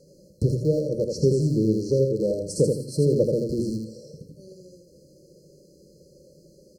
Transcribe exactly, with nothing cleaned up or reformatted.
Pourquoi avoir choisi le genre de la science-fiction et de la fantasy?